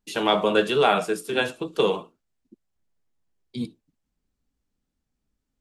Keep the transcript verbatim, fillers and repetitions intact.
Chama a banda de lá, não sei se tu já escutou. E